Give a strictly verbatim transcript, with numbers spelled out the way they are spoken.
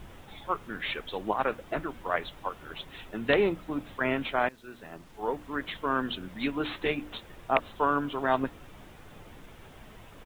partnerships, a lot of enterprise partners, and they include franchises and brokerage firms and real estate uh, firms around the